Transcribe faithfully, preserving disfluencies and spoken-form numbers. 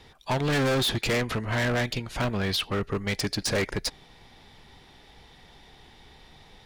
Only those who came from higher-ranking families were permitted to take the test.